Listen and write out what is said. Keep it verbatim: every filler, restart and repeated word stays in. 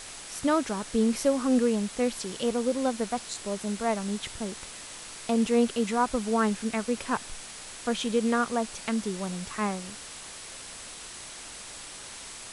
Snowdrop, being so hungry and thirsty, ate a little of the vegetables and bread on each plate, and drank a drop of wine from every cup, for she did not like to empty one entirely.